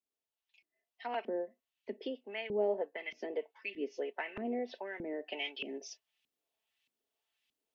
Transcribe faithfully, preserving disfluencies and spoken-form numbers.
However, the peak may well have been ascended previously by miners or American Indians.